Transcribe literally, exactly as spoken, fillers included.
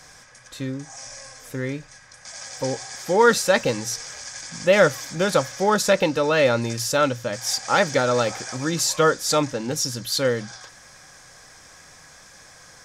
two, three, four, four seconds. There, there's a four second delay on these sound effects. I've got to like restart something. This is absurd.